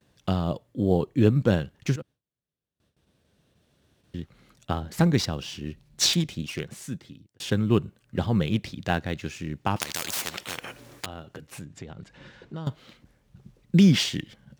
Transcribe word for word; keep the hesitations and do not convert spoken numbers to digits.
呃，我原本就是呃三个小时，七题选四题申论，然后每一题大概就是八百到一千二呃个字这样子。那历史